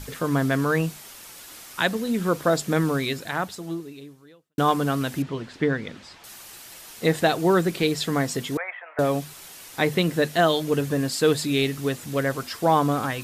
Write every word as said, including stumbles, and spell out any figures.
from my memory. I believe repressed memory is absolutely a real phenomenon that people experience. If that were the case for my situation, though, I think that L would have been associated with whatever trauma I